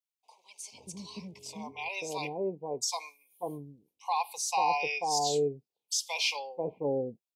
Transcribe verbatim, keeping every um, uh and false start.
Coincidence, Clark. So Maddie's so like, Maddie's like some, some prophesized, prophesized special special